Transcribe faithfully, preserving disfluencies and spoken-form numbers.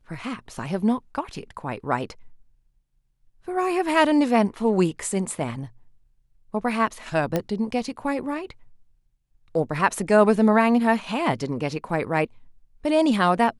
Perhaps I have not got it quite right, for I have had an eventful week since then. Or perhaps Herbert didn't get it quite right. Or perhaps the girl with the meringue in her hair didn't get it quite right. But anyhow, that